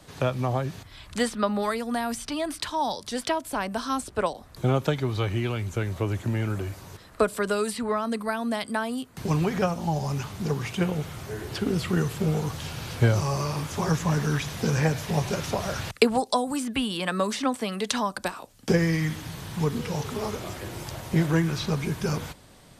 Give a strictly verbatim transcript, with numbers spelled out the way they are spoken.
that night. This memorial now stands tall just outside the hospital. And I think it was a healing thing for the community. But for those who were on the ground that night? When we got on, there were still two or three or four yeah. uh, firefighters that had fought that fire. It will always be an emotional thing to talk about. They wouldn't talk about it. You bring the subject up,